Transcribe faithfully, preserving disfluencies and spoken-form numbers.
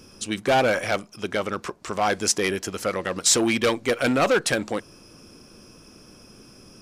We've got to have the governor pr provide this data to the federal government so we don't get another ten point